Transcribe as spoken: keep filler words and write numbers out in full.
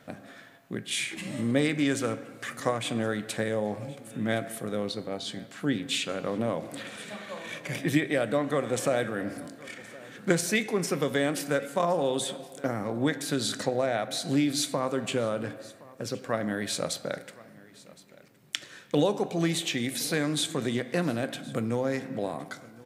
which maybe is a precautionary tale meant for those of us who preach. I don't know. Yeah, don't go to the side room. The sequence of events that follows uh, Wicks's collapse leaves Father Judd as a primary suspect. The local police chief sends for the eminent Benoit Blanc,